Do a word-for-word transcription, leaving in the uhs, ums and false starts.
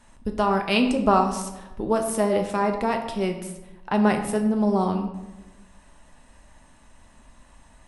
But thar ain't a boss but what said if I'd got kids, I might send them along.